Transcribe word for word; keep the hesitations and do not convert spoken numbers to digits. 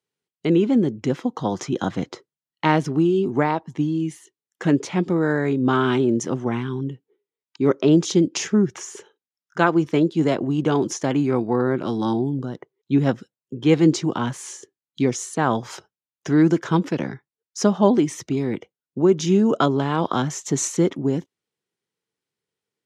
and even the difficulty of it as we wrap these contemporary minds around your ancient truths. God, we thank you that we don't study your word alone, but you have given to us yourself through the Comforter. So Holy Spirit, would you allow us to sit with